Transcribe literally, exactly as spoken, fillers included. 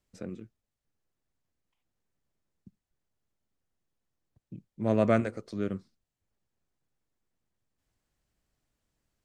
sence? Valla ben de katılıyorum.